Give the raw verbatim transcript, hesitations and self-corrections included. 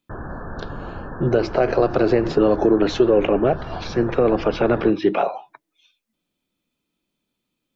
Destaca la presència de la coronació del remat al centre de la façana principal.